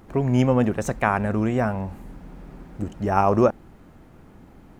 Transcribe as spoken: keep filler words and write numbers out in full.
พรุ่งนี้มันวันหยุดเทศกาลนะรู้หรือยังหยุดยาวด้วย